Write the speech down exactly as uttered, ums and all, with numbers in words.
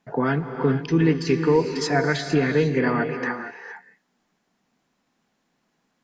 Gainerakoan, Kontuletxeko sarraskiaren grabaketa.